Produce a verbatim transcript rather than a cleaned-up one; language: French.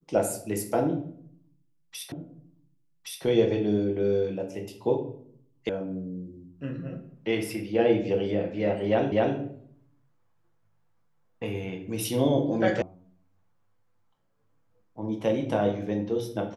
la- l'Espagne, puisque, puisqu'il y avait le, le- l'Atlético euh, et Sevilla et Villarreal. Villarreal. Et, mais sinon, en Italie, D'accord. en Italie, tu as Juventus, Napoli.